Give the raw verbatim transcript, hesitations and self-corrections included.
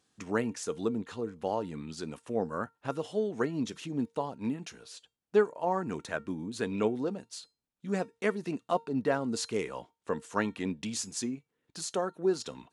Ranks of lemon-colored volumes in the former have the whole range of human thought and interest. There are no taboos and no limits. You have everything up and down the scale, from frank indecency to stark wisdom,